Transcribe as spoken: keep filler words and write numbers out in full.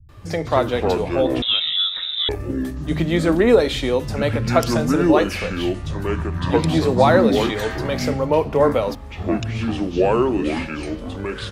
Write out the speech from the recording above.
project to a whole new. You could use a relay shield to make a touch-sensitive light switch. You could use a wireless shield to make some remote doorbells. You could use a wireless shield to make